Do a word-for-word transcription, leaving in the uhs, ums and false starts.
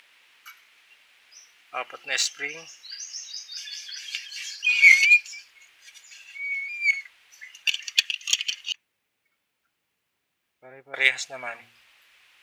Apat na spring. Pare-parehas naman.